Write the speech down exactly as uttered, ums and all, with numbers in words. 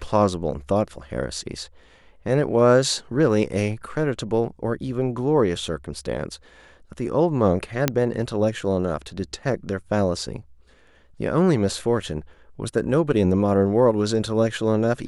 plausible and thoughtful heresies, and it was really a creditable or even glorious circumstance that the old monk had been intellectual enough to detect their fallacy. The only misfortune was that nobody in the modern world was intellectual enough